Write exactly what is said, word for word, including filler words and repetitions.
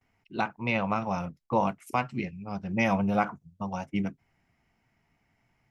รักแมวมากกว่ากอดฟาดเหวี่ยงก็แต่แมวมันจะรักผมมากกว่าที่แบบ